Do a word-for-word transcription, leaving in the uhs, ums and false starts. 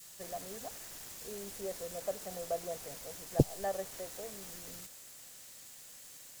soy la misma, y sí, eso me parece muy valiente, entonces la, la respeto y